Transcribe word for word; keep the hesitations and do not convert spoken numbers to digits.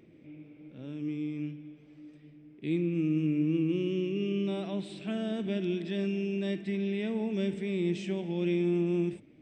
آمين. إن أصحاب الجنة اليوم في شغل